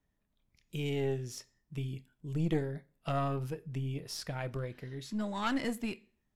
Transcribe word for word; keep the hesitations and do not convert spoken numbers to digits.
is the leader of the Skybreakers. Nalon is the